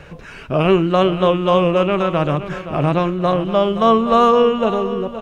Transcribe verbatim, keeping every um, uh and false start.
la la la la la la la la la la la la la.